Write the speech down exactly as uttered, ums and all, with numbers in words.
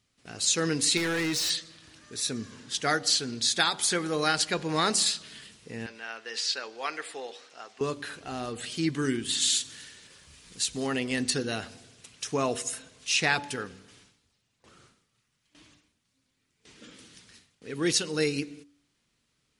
A sermon series with some starts and stops over the last couple months in uh, this uh, wonderful uh, book of Hebrews. This morning into the twelfth chapter. We recently